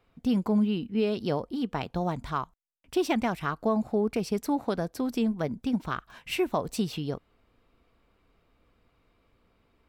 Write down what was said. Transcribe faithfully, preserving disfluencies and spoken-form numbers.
订公寓约有一百多万套。这项调查关乎这些租户的租金稳定法是否继续有